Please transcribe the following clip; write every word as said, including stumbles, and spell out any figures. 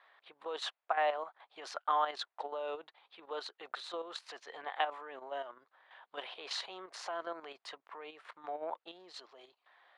He was pale, his eyes glowed, he was exhausted in every limb, but he seemed suddenly to breathe more easily.